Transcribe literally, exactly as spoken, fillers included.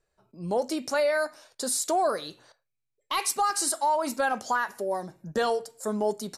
multiplayer to story. Xbox has always been a platform built for multiplayer.